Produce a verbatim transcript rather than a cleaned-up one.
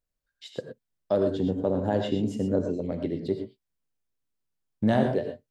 İşte aracını falan her şeyini senin hazırlaman gerekecek. Nerede?